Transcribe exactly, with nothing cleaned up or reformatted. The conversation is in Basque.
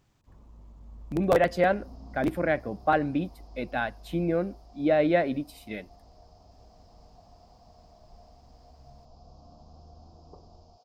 Mundu aberatsean, Kaliforniako Palm Beach eta Chinon ia-ia iritsi ziren.